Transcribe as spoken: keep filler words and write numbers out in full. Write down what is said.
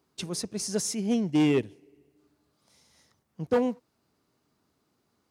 você precisa se render. Então,